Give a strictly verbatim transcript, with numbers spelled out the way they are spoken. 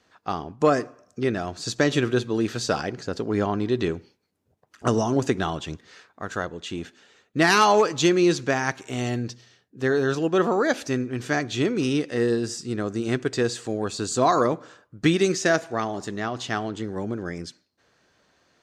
Uh, but, you know, suspension of disbelief aside, because that's what we all need to do, along with acknowledging our tribal chief. Now Jimmy is back, and there, there's a little bit of a rift. And in fact, Jimmy is, you know, the impetus for Cesaro beating Seth Rollins and now challenging Roman Reigns